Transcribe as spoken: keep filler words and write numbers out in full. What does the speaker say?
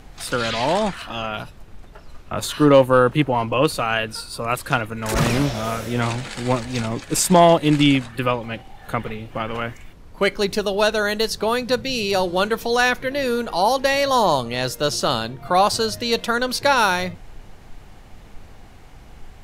at all. Uh, uh, screwed over people on both sides, so that's kind of annoying. Uh, you know, one, you know, a small indie development company, by the way. Quickly to the weather, and it's going to be a wonderful afternoon all day long as the sun crosses the Eternum sky.